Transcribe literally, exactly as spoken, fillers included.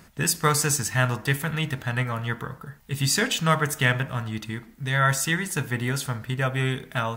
This process is handled differently depending on your broker. If you search Norbert's Gambit on YouTube, there are a series of videos from P W L